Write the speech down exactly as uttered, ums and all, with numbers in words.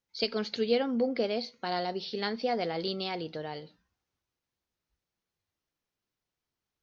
Se construyeron búnkeres para la vigilancia de la línea litoral.